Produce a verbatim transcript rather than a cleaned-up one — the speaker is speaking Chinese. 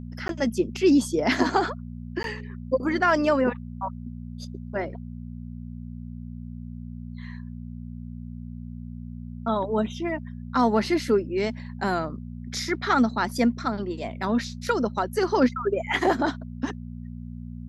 看得紧致一些。我不知道你有没有这种体会？嗯，我是啊，我是属于嗯、呃吃胖的话先胖脸，然后瘦的话最后瘦脸。